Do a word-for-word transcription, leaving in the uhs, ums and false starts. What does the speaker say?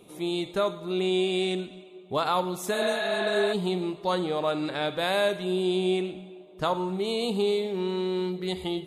في تضليل وأرسل إليهم طيرا أبابيل ترميهم بحجارة